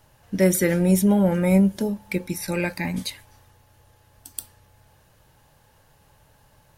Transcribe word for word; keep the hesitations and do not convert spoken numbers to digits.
desde el mismo momento que pisó la cancha.